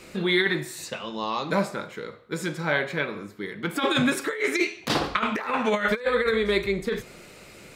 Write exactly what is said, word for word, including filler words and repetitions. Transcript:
Weird in so long. That's not true. This entire channel is weird, but something this crazy, I'm down for it. Today we're gonna be making tips